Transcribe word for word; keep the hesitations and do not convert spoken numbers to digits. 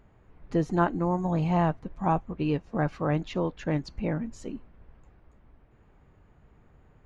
does not normally have the property of referential transparency.